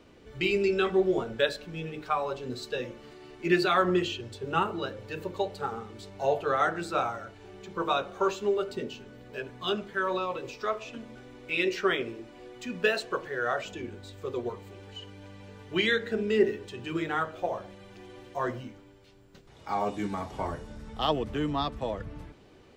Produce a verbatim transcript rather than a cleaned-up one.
Being the number one best community college in the state, it is our mission to not let difficult times alter our desire to provide personal attention and unparalleled instruction and training to best prepare our students for the workforce. We are committed to doing our part. Are you? I'll do my part. I will do my part.